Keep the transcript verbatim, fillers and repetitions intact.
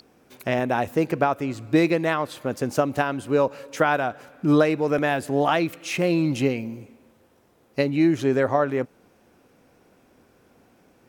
And I think about these big announcements, and sometimes we'll try to label them as life-changing. And usually they're hardly a